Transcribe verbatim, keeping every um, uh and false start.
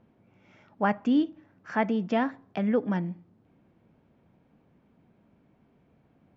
Wati, Khadijah and Lukman.